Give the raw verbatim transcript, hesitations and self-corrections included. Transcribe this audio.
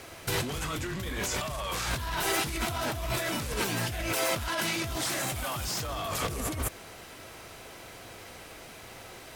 one hundred minutes of non-stop.